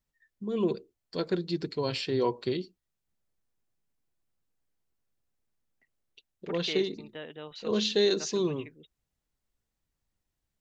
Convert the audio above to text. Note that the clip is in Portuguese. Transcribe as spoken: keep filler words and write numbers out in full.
Mano, tu acredita que eu achei ok? Eu Por quê? Assim, achei, dá, dá os eu seus, achei dá seus assim, motivos.